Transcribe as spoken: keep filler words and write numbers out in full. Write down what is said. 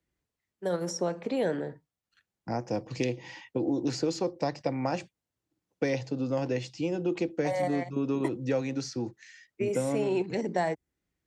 Não, eu sou acriana. Ah, tá. Porque o, o seu sotaque tá mais perto do nordestino do que perto do, É, do, do- de alguém do sul. e Então, sim, verdade.